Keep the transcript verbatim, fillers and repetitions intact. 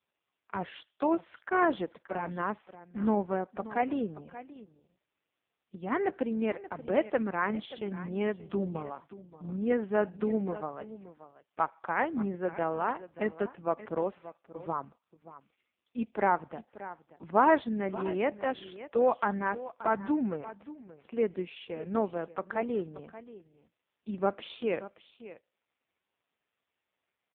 А что скажет про нас новое поколение? Я, например, об этом раньше не думала, не задумывалась, пока не задала этот вопрос вам. И правда, важно ли это, что о нас подумает следующее новое поколение? И вообще,